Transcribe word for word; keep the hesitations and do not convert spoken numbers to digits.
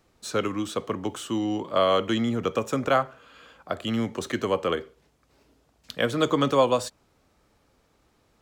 serveru Supportboxu do jiného datacentra a k jinému poskytovateli. Já jsem to komentoval vlastně